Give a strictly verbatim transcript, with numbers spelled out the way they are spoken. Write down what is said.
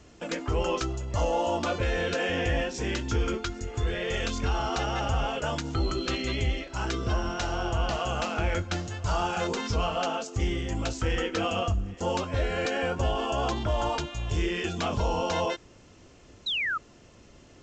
Because all my burdens He took, praise God, I'm fully alive. I will trust in my Savior forevermore. He's my hope.